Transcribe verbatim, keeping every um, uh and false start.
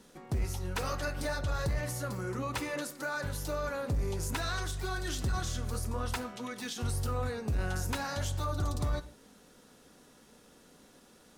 Песня, но как я порезался, мы руки расправив в стороны. Знаю, что не ждешь и, возможно, будешь расстроена. Знаю, что другой